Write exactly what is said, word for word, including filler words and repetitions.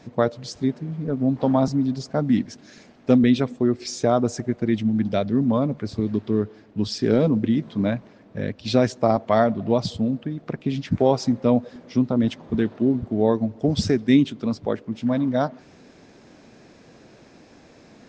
no quarto distrito e vamos tomar as medidas cabíveis. Também já foi oficiada a Secretaria de Mobilidade Urbana, a pessoa do doutor Luciano Brito, né, é, que já está a par do, do assunto, e para que a gente possa, então, juntamente com o Poder Público, o órgão concedente do transporte público de Maringá,